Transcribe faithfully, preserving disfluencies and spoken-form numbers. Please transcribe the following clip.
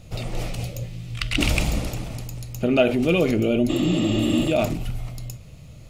Per andare più veloce però era un miliardo.